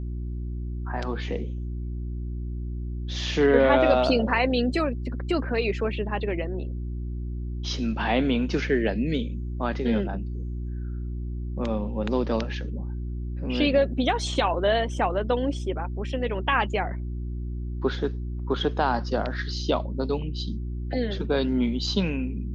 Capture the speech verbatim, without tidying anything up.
还有谁？是他这个品牌名就就可以说是他这个人名。品牌名就是人名，哇，这个有难度。嗯、呃，我漏掉了什么？是一个比较小的小的东西吧，不是那种大件儿。不是不是大件儿，是小的东西。嗯，是个女性